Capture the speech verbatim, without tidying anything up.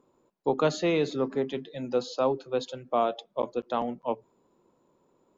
Pocassset is located in the south-western part of the Town of